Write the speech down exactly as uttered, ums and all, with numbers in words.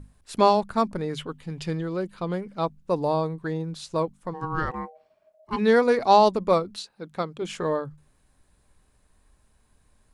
Small companies were continually coming up the long green slope from the river, and nearly all the boats had come to shore.